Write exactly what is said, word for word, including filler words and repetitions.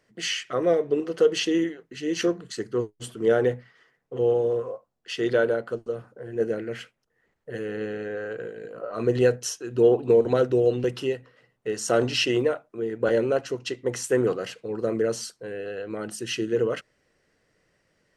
Ş- Ama bunda tabii şeyi, şeyi çok yüksek dostum. Yani o şeyle alakalı e, ne derler? E, ameliyat doğ- normal doğumdaki e, sancı şeyini e, bayanlar çok çekmek istemiyorlar. Oradan biraz e, maalesef şeyleri var.